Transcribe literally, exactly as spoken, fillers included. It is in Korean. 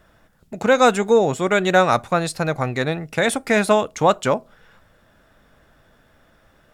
뭐 그래가지고 소련이랑 아프가니스탄의 관계는 계속해서 좋았죠.